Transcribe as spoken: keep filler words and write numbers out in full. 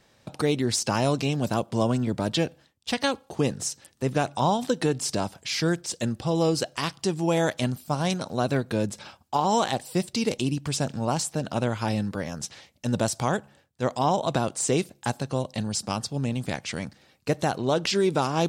Upgrade your style game without blowing your budget? Check out Quince. They've got all the good stuff, shirts and polos, activewear, and fine leather goods, all at fifty to eighty percent less than other high-end brands. And the best part? They're all about safe, ethical, and responsible manufacturing. Get that luxury vibe